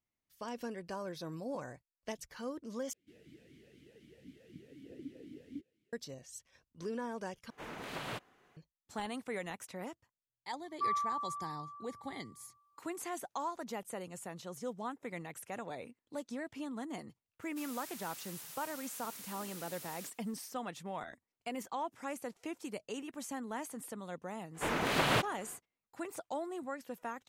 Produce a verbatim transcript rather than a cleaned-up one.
five hundred dollars or more. That's code LIST. Purchase Blue Nile dot com. Planning for your next trip? Elevate your travel style with Quince. Quince has all the jet-setting essentials you'll want for your next getaway, like European linen, premium luggage options, buttery soft Italian leather bags, and so much more. And is all priced at fifty to eighty percent less than similar brands. Plus, Quince only works with factories